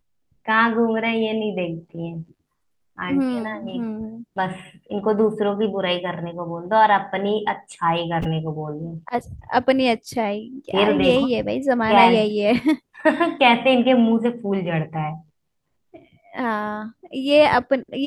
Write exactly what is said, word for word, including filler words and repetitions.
कहाँ घूम रहे हैं ये नहीं देखती है। आंटी है ना हम्म एक, हम्म। बस इनको दूसरों की बुराई करने को बोल दो और अपनी अच्छाई करने को बोल दो। अच- अपनी अच्छाई। यार फिर देखो यही है भाई, जमाना कैसे यही है। कैसे इनके मुंह से फूल झड़ता है। हाँ, ये अपन